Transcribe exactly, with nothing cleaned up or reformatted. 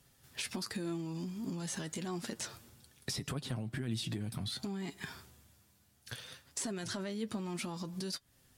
Je pense qu'on on va s'arrêter là en fait. C'est toi qui as rompu à l'issue des vacances? Ouais. Ça m'a travaillé pendant genre deux,